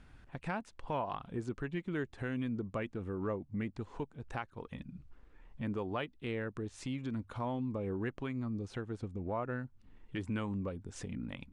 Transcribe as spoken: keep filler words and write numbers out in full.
A cat's paw is a particular turn in the bight of a rope made to hook a tackle in, and the light air perceived in a calm by a rippling on the surface of the water is known by the same name.